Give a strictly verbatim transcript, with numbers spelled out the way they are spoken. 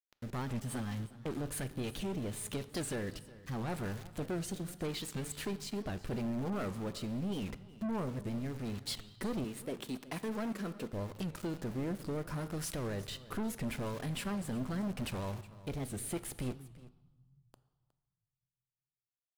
body design, it looks like the Acadia skipped dessert. However, the versatile spaciousness treats you by putting more of what you need, more within your reach. Goodies that keep everyone comfortable include the rear floor cargo storage, cruise control, and tri-zone climate control. It has a six-speed